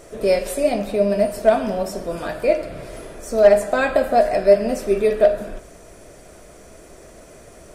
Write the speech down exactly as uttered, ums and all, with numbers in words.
K F C and few minutes from Mo Supermarket. So as part of our awareness video